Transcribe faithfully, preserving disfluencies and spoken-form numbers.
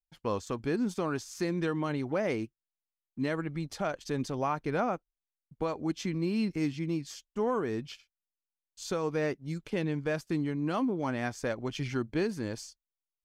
flow. So business owners send their money away, never to be touched and to lock it up. But what you need is you need storage so that you can invest in your number one asset, which is your business,